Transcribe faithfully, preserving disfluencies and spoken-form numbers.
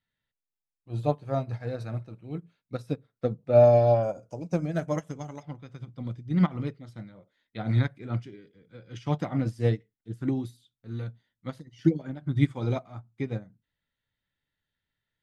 بالضبط فعلًا دي حقيقة زي ما أنت بتقول، بس طب طب أنت بما إنك بقى رُحت البحر الأحمر وكده، طب طب ما تدّيني معلومات مثلًا يعني هناك الأنش آآ الشواطئ عاملة إزاي، الفلوس، ال مثلًا الشقق هناك نضيفة والّا لأ، كده يعني؟